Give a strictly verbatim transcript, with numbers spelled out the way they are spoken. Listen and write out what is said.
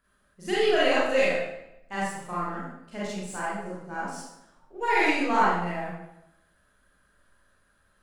"Is anybody up there?" asked the farmer, catching sight of Little Claus. "Why are you lying there?"